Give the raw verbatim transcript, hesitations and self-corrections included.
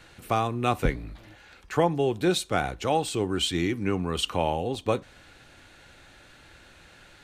found nothing. Trumbull Dispatch also received numerous calls, but